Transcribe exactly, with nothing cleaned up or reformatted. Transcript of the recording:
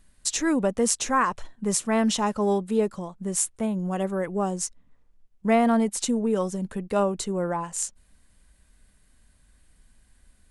It's true, but this trap, this ramshackle old vehicle, this thing, whatever it was, ran on its two wheels and could go to Arras.